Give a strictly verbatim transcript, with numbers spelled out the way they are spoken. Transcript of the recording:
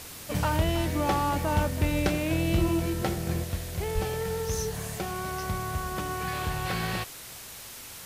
I'd rather be